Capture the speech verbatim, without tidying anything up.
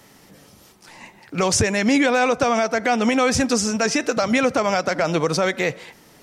Los enemigos de Israel lo estaban atacando. En mil novecientos sesenta y siete también lo estaban atacando, pero sabe que